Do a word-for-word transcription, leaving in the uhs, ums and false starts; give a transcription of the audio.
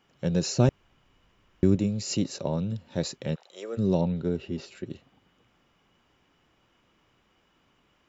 and the site the building sits on has an even longer history.